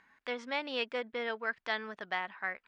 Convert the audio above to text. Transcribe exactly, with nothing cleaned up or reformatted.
There's many a good bit of work done with a bad heart.